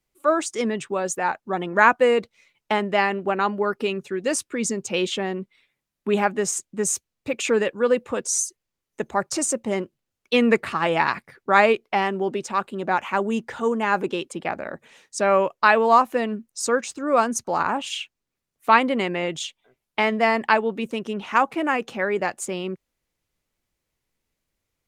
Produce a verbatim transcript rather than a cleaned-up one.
first image was that running rapid. And then when I'm working through this presentation, we have this, this picture that really puts the participant in the kayak, right? And we'll be talking about how we co-navigate together. So I will often search through Unsplash, find an image, and then I will be thinking, how can I carry that same